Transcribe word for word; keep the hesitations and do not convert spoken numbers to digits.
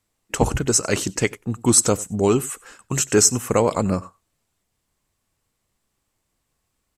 Tochter des Architekten Gustav Wolff und dessen Frau Anna.